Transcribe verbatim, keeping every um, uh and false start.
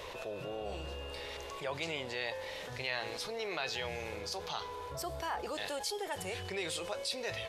보고 여기는 이제 그냥 손님 맞이용 소파. 소파? 이것도 네. 침대가 돼? 근데 이거 소파 침대 돼요.